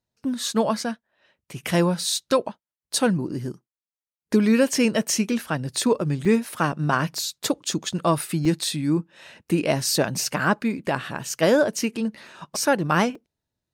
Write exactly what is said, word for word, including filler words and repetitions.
Den snor sig. Det kræver stor tålmodighed. Du lytter til en artikel fra Natur og Miljø fra marts to tusind og fireogtyve. Det er Søren Skarby, der har skrevet artiklen, og så er det mig,